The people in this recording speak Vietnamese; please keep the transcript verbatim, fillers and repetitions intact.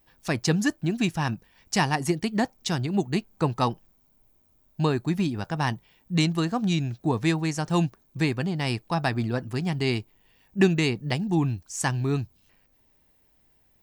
phải chấm dứt những vi phạm, trả lại diện tích đất cho những mục đích công cộng. Mời quý vị và các bạn đến với góc nhìn của vê o vê Giao thông về vấn đề này qua bài bình luận với nhan đề "Đừng để đánh bùn sang mương".